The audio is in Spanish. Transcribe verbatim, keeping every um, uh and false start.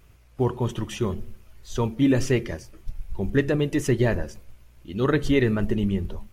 Por construcción, son pilas secas, completamente selladas y no requieren mantenimiento.